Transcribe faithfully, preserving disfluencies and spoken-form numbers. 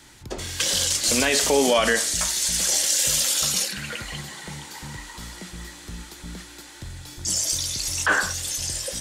Some nice cold water.